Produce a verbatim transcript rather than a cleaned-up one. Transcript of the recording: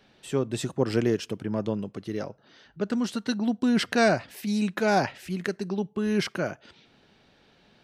Все, до сих пор жалеет, что Примадонну потерял. Потому что ты глупышка, Филька. Филька, ты глупышка.